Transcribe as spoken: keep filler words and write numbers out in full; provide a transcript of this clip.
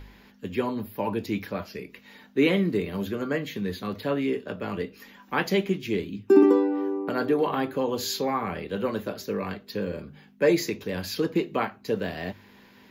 a John Fogerty classic. The ending, I was going to mention this, I'll tell you about it. I take a G and I do what I call a slide. I don't know if that's the right term. Basically, I slip it back to there